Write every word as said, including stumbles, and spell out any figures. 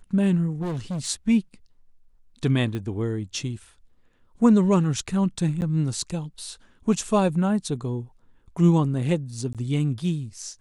"What manner will he speak?" demanded the worried chief, "when the runners count to him the scalps which five nights ago grew on the heads of the Yengeese